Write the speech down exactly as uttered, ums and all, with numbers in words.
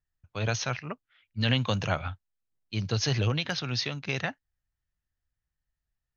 poder hacerlo y no lo encontraba. Y entonces la única solución que era